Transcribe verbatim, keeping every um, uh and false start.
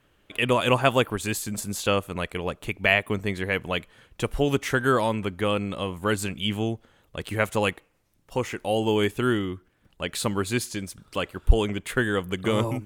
it'll it'll have like resistance and stuff, and like it'll like kick back when things are happening. Like to pull the trigger on the gun of Resident Evil, like you have to like push it all the way through, like some resistance, like you're pulling the trigger of the gun. Oh,